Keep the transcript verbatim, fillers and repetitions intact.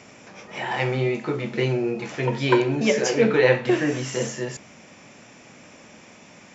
Yeah, I mean we could be playing different games. Yeah, uh, we could have different recesses.